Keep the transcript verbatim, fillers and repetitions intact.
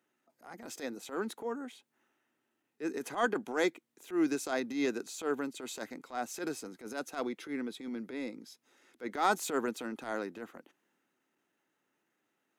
I got to stay in the servants' quarters? It, it's hard to break through this idea that servants are second-class citizens, because that's how we treat them as human beings. But God's servants are entirely different.